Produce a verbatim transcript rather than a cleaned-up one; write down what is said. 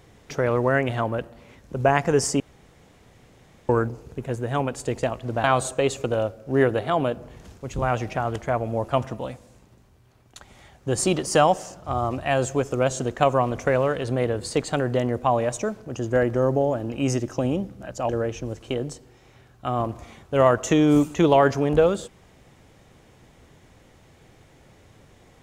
trailer wearing a helmet. The back of the seat forward because the helmet sticks out to the back. Allows space for the rear of the helmet, which allows your child to travel more comfortably. The seat itself, um, as with the rest of the cover on the trailer, is made of six hundred denier polyester, which is very durable and easy to clean. That's all iteration with kids. Um, there are two, two large windows.